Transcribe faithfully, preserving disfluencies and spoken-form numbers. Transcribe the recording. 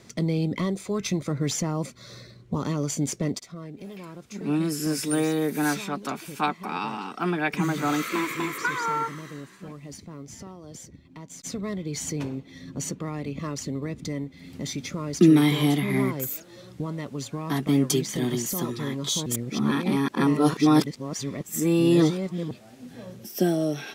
a name and fortune for herself, while Allison spent time in and out of treatment. When is this lady gonna shut the fuck up? Oh my god, camera's rolling. The mother of four has found solace at Serenity Scene, a sobriety house in Riften, as she tries to my head hurts. Life, one that was rocked I've been deep throating so much. I am, I'm going to see. So